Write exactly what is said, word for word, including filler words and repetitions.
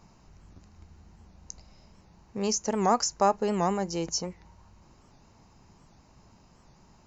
мистер макс папа и мама дети